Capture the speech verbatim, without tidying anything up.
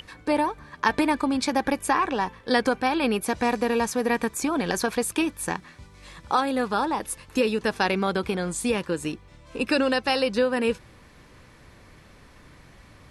Però, appena cominci ad apprezzarla, la tua pelle inizia a perdere la sua idratazione, la sua freschezza. Oil of Olaz ti aiuta a fare in modo che non sia così. E con una pelle giovane e